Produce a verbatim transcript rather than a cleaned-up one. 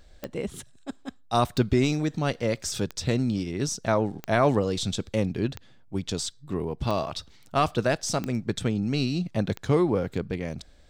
at this. After being with my ex for ten years, our our relationship ended. We just grew apart. After that, something between me and a co-worker began.